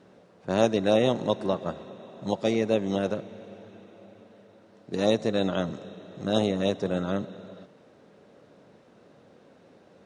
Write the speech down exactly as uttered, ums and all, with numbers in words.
فهذه الآية مطلقة مقيدة بماذا؟ بآية الأنعام. ما هي آية الأنعام؟